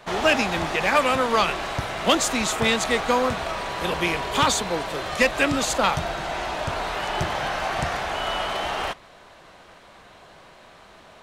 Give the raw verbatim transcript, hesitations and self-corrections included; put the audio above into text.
letting them get out on a run. Once these fans get going, it'll be impossible to get them to stop.